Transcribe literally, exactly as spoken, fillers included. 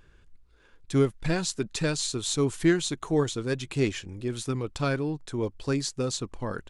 To have passed the tests of so fierce a course of education gives them a title to a place thus apart.